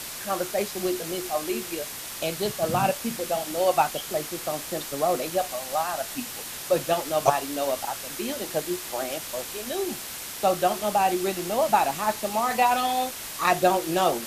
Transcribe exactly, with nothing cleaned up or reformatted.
conversation with the Miss Olivia, and just a lot of people don't know about the place. It's on Simpson Road. They help a lot of people, but don't nobody know about the building because it's brand fucking new. So don't nobody really know about it. How Shamar got on, I don't know.